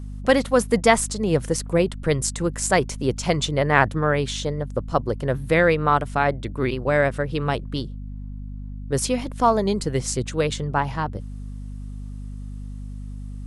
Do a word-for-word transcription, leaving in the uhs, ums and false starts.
But it was the destiny of this great prince to excite the attention and admiration of the public in a very modified degree wherever he might be. Monsieur had fallen into this situation by habit.